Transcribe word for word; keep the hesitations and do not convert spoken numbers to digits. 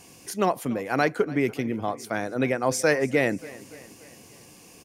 It's not for me, and I couldn't be a Kingdom Hearts fan. And again, I'll say it again.